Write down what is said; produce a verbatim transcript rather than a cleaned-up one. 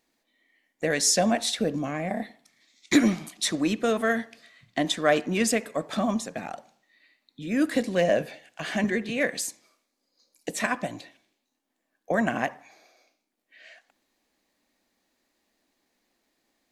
There is so much to admire, to weep over, and to write music or poems about. You could live a hundred years. It's happened, or not.